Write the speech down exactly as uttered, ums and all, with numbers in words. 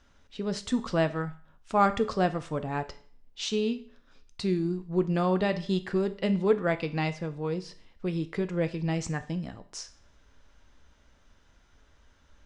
She was too clever, far too clever for that. She, too, would know that he could and would recognize her voice, for he could recognize nothing else.